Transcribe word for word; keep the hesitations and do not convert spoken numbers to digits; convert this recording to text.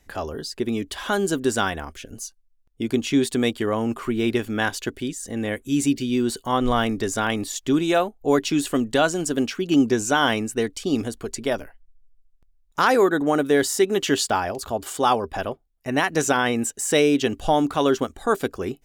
colors, giving you tons of design options. You can choose to make your own creative masterpiece in their easy-to-use online design studio, or choose from dozens of intriguing designs their team has put together. I ordered one of their signature styles called Flower Petal, and that design's sage and palm colors went perfectly,